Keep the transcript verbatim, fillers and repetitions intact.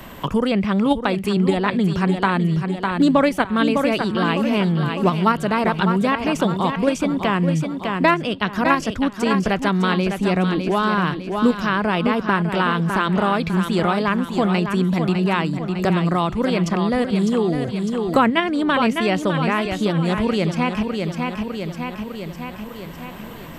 ออกทุเรียนทั้งลูกไปจีนเดือนละ หนึ่งพัน ตันมีบริษัทมาเลเซียอีกหลายแห่งหวังว่าจะได้รับอนุญาตให้ส่งออกด้วยเช่นกันด้านเอกอัครราชทูตจีนประจำมาเลเซียระบุว่าลูกค้ารายได้ปานกลาง สามร้อยถึงสี่ร้อย ล้านคนในจีนแผ่นดินใหญ่กำลังรอทุเรียนชั้นเลิศนี้อยู่ก่อนหน้านี้มาเลเซียส่งได้เพียงเนื้อทุเรียนแช่แข็ง